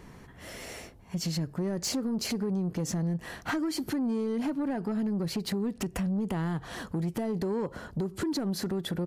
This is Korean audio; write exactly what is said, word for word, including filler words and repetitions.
해주셨고요. 칠공칠구 님께서는 하고 싶은 일 해보라고 하는 것이 좋을 듯합니다. 우리 딸도 높은 점수로 졸업